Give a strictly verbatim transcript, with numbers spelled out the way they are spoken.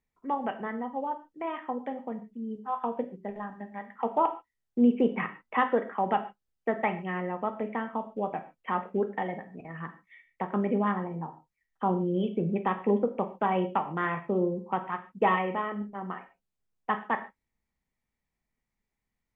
มองแบบนั้นนะเพราะว่าแม่เขาเป็นคนจีนพ่อเขาเป็นอิสลามดังนั้นเขาก็มีสิทธิ์อะถ้าเกิดเขาแบบจะแต่งงานแล้วก็ไปสร้างครอบครัวแบบชาวพุทธอะไรแบบเนี้ยค่ะตั๊กก็ไม่ได้ว่าอะไรหรอกคราวนี้สิ่งที่ตั๊กรู้สึกตกใจต่อมาคือพอตั๊กย้ายบ้านมาใหม่ตั๊กตัด